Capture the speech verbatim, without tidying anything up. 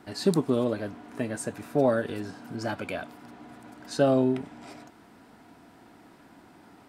And Super Glue, like I think I said before, is Zap-A-Gap. So